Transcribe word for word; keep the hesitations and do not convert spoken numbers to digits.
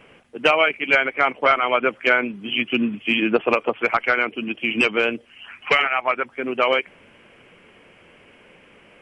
داوایکی لایەنەکان خۆیان ئامادە بکەن دژی توندوتیژ دەسەڵات تەسریحەکانیان توندوتیژ نەبن، خۆیان ئامادە بکەن و داوای